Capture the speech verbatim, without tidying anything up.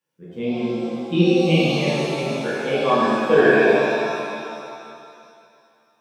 The king, he came in for Aegon the Third.